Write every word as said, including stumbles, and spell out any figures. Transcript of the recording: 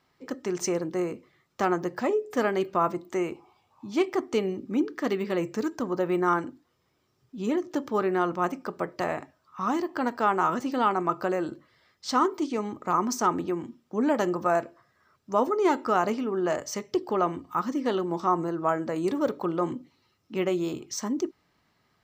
இயக்கத்தில் சேர்ந்து தனது கைத்திறனை பாவித்து இயக்கத்தின் மின்கருவிகளை திருத்த உதவினான். ஈழத்து போரினால் பாதிக்கப்பட்ட ஆயிரக்கணக்கான அகதிகளான மக்களில் சாந்தியும் ராமசாமியும் உள்ளடங்குவர். வவுனியாவுக்கு அருகில் உள்ள செட்டிக்குளம் அகதிகள் முகாமில் வாழ்ந்த இருவருக்குள்ளும் இடையே சந்தி